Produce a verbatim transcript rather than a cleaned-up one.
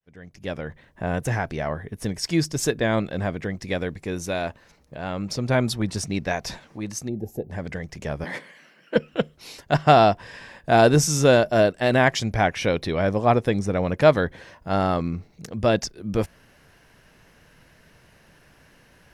a drink together. Uh, it's a happy hour. It's an excuse to sit down and have a drink together because uh, um, sometimes we just need that. We just need to sit and have a drink together. uh, uh, this is a, a an action-packed show, too. I have a lot of things that I want to cover. Um, but before